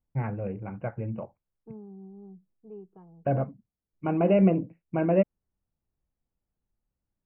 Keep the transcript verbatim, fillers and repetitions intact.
งานเลยหลังจากเรียนจบอืมดีจังแต่แบบมันไม่ได้เป็นมันไม่ได้